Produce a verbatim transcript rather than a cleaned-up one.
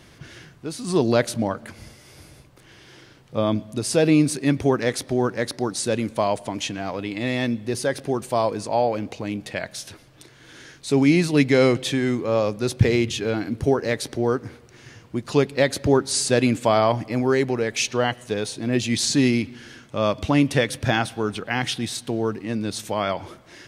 This is a Lexmark. Um, the settings, import, export, export setting file functionality, and this export file is all in plain text. So we easily go to uh, this page, uh, import, export. We click export setting file, and we're able to extract this. And as you see, uh, plain text passwords are actually stored in this file.